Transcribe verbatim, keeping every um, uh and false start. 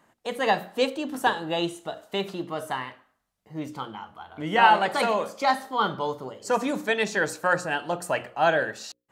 It's like a fifty percent race, but fifty percent who's turned out better. Yeah, so like, it's like so, it's stressful in both ways. So if you finish yours first and it looks like utter shit,